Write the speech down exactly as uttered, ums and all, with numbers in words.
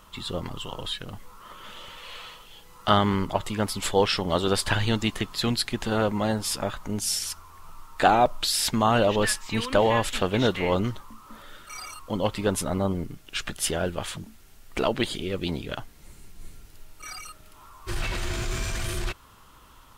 Die sah mal so aus, ja. Ähm, auch die ganzen Forschungen, also das Tachyon-Detektionsgitter meines Erachtens gab's mal, aber ist nicht dauerhaft verwendet worden. Und auch die ganzen anderen Spezialwaffen, glaube ich, eher weniger.